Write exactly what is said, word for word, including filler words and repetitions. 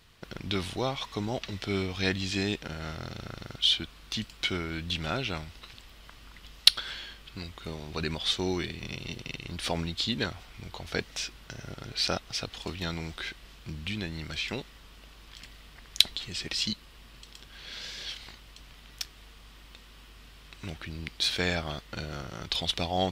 de voir comment on peut réaliser euh, ce type euh, d'image. Donc euh, on voit des morceaux et une forme liquide. Donc en fait euh, ça, ça provient donc d'une animation qui est celle-ci. Donc une sphère euh, transparente